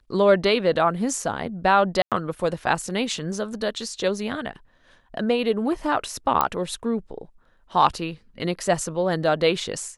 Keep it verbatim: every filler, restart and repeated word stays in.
Lord David, on his side, bowed down before the fascinations of the Duchess Josiana, a maiden without spot or scruple, haughty, inaccessible, and audacious,